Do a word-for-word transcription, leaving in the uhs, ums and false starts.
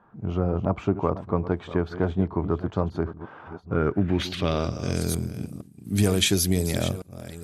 że na przykład w kontekście wskaźników dotyczących ubóstwa wiele się zmienia.